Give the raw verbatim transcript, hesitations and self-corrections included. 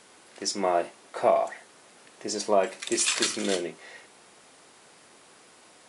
This is my car. This is like this this many.